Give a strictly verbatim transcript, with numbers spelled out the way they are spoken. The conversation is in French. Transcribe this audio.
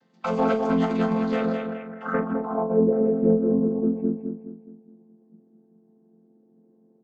Avant la Première Guerre mondiale,